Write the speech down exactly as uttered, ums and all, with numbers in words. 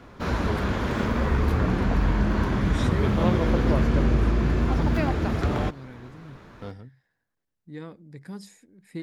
Ya birkaç film